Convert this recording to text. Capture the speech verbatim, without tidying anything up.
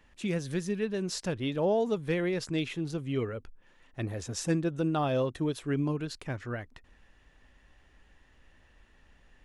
She has visited and studied all the various nations of Europe, and has ascended the Nile to its remotest cataract.